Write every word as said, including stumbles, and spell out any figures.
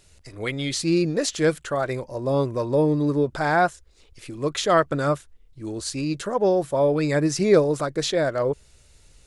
And when you see mischief trotting along the lone little path, if you look sharp enough, you will see trouble following at his heels like a shadow.